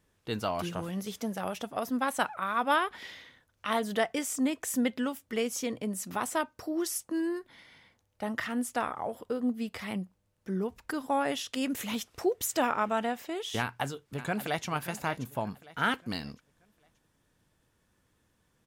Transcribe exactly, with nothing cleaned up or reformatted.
den Sauerstoff. Die holen sich den Sauerstoff aus dem Wasser. Aber, also da ist nichts mit Luftbläschen ins Wasser pusten. Dann kann es da auch irgendwie kein Blubgeräusch geben. Vielleicht pupst da aber der Fisch. Ja, also wir können vielleicht schon mal festhalten, vom Atmen